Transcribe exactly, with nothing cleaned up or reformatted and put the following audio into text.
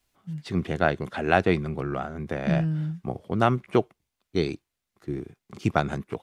지금 제가 알기로는 갈라져 있는 걸로 아는데 음. 뭐 호남 쪽에 그 기반한 쪽